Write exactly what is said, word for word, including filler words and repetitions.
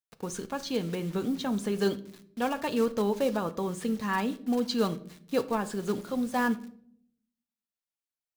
của sự phát triển bền vững trong xây dựng. Đó là các yếu tố về bảo tồn sinh thái, môi trường, hiệu quả sử dụng không gian,